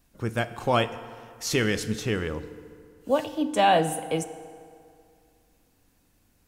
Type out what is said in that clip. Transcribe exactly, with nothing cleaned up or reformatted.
with that quite serious material? What he does is